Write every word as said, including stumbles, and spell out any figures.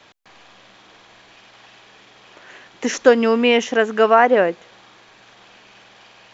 ты что не умеешь разговаривать